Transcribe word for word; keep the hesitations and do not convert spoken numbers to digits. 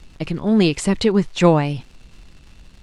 I can only accept it with joy.